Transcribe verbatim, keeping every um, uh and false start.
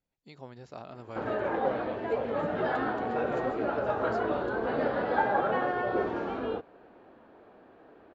Inconveniences are unavoidable, but